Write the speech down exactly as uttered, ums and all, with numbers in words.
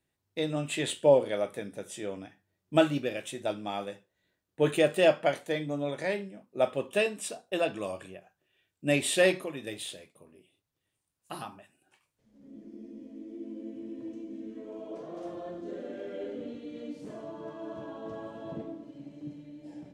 e non ci esporre alla tentazione, ma liberaci dal male, poiché a te appartengono il regno, la potenza e la gloria, nei secoli dei secoli. Amen.